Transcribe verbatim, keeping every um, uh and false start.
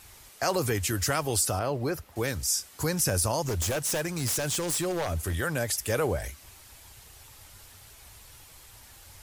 Elevate your travel style with Quince. Quince has all the jet-setting essentials you'll want for your next getaway.